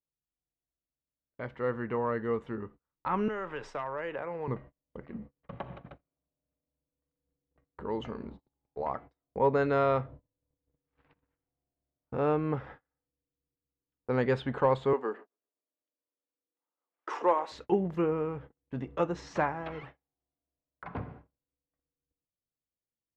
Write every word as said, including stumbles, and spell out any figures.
After every door I go through. I'm nervous, alright? I don't want to fucking... Girls' room is locked. Well then, uh... Um... Then I guess we cross over. Cross over to the other side.